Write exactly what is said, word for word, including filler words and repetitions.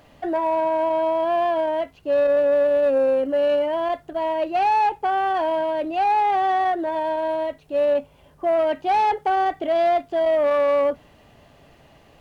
Мы от твоей паненочки хочем потрецу.